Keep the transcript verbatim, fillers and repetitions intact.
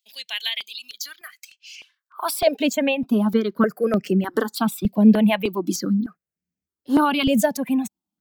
con cui parlare delle mie giornate, o semplicemente avere qualcuno che mi abbracciasse quando ne avevo bisogno. E ho realizzato che non